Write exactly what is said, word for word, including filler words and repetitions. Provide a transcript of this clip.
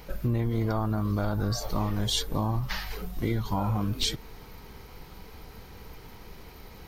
نمیدانم بعد از دانشگاه می خواهم چه کنم.